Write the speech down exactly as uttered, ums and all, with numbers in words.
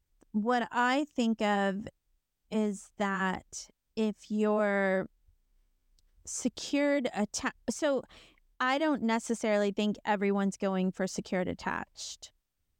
what I think of is that if you're secured attached, so I don't necessarily think everyone's going for secured attached.